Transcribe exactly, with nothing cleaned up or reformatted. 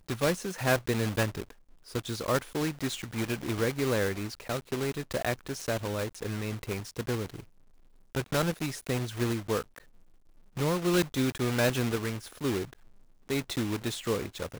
Devices have been invented, such as artfully distributed irregularities calculated to act as satellites and maintain stability. But none of these things really work. Nor will it do to imagine the rings fluid. They too would destroy each other.